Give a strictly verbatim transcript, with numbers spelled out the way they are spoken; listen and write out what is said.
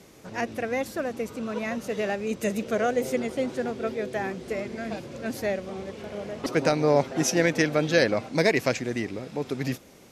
Attraverso la testimonianza della vita, di parole se ne sentono proprio tante, non, non servono le parole. Aspettando gli insegnamenti del Vangelo, magari è facile dirlo, è molto più difficile.